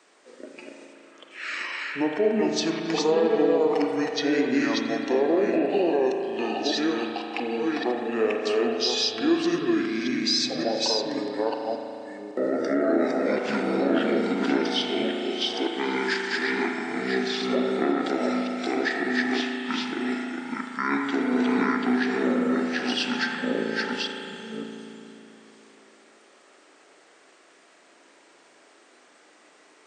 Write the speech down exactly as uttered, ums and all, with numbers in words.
Напомните правила поведения на дорогах для тех, кто управляет велосипедами и самокатами. Ведь можно выбрать оставляешь чужих самокатов, даже через пизды. Это время должно частично учиться.